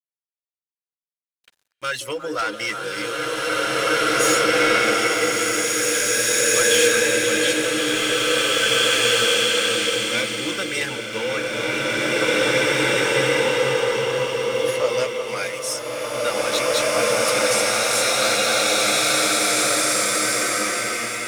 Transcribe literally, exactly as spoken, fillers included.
Mas vamos lá, amiga. Eu... Muda mesmo o tom. Vou falar mais. Não, a gente vai fazer assim.